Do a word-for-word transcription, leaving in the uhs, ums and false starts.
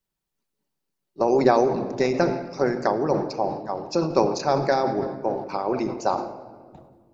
老友唔記得去九龍塘牛津道參加緩步跑練習